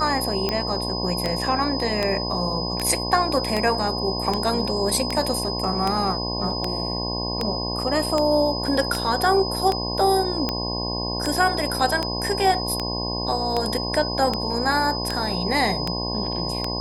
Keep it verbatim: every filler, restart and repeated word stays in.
에서 일해가지고 이제 사람들 어, 막 식당도 데려가고 관광도 시켜줬었잖아. 어, 어. 어, 그래서 근데 가장 컸던 그 사람들이 가장 크게 어, 느꼈던 문화 차이는 응, 응.